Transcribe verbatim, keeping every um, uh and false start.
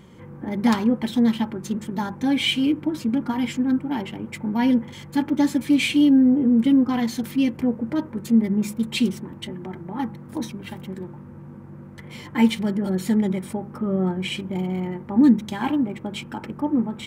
Da, e o persoană așa puțin ciudată și posibil că are și un anturaj aici. Cumva el s-ar putea să fie și genul care să fie preocupat puțin de misticism, acel bărbat, posibil și acest lucru. Aici văd semne de foc și de pământ chiar, deci văd și Capricornul, văd și